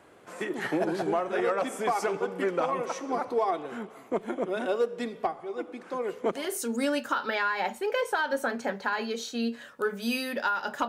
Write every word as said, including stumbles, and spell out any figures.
Unë shmarë dhe jera si shumë të bilan. Shumë aktuale. Edhe dim pak, edhe piktore. This really caught my eye. I think I saw this on Temptalia. She reviewed uh, a couple